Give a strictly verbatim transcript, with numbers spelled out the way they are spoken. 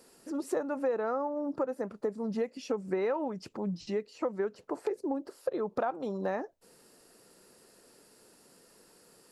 Mesmo sendo verão, por exemplo, teve um dia que choveu e, tipo, o dia que choveu, tipo, fez muito frio pra mim, né?